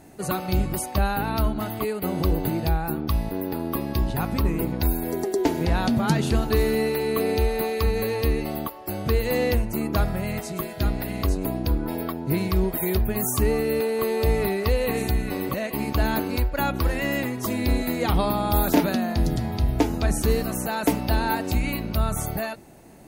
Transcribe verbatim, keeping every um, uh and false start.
Meus amigos, calma que eu não vou virar. Já virei, me apaixonei perdidamente, e o que eu pensei é que daqui pra frente a Rocha, velho, vai ser nossa cidade, nossa tela.